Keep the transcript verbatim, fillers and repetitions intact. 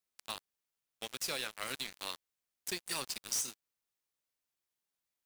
啊，我们教养儿女啊，最要紧的是